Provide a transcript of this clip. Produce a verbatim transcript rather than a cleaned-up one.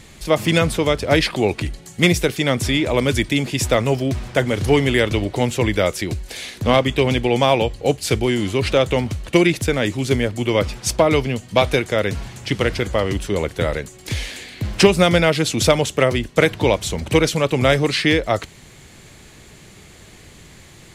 financovať aj škôlky. Minister financií ale medzi tým chystá novú, takmer dvojmiliardovú konsolidáciu. No a aby toho nebolo málo, obce bojujú so štátom, ktorý chce na ich územiach budovať spaľovňu, baterkáreň či prečerpávajúcu elektráreň. Čo znamená, že sú samosprávy pred kolapsom, ktoré sú na tom najhoršie a